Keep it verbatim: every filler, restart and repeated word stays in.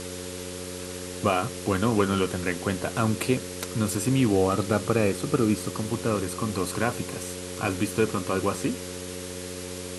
Va, bueno, bueno, lo tendré en cuenta. Aunque no sé si mi board da para eso, pero he visto computadores con dos gráficas. ¿Has visto de pronto algo así?